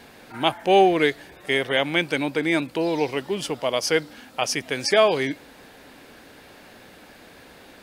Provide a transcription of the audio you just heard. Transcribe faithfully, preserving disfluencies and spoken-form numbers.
más pobres, que realmente no tenían todos los recursos para ser asistenciados y